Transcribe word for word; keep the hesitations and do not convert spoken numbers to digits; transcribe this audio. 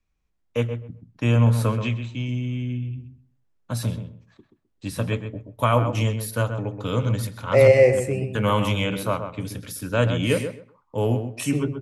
é ter a noção de que, assim, de saber o- qual é o dinheiro que você está colocando nesse caso, né? É, Se sim. não é um dinheiro, sei lá, que você precisaria, ou que, vo- Sim.